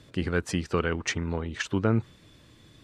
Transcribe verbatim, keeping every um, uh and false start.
takých vecí, ktoré učím mojich študentov.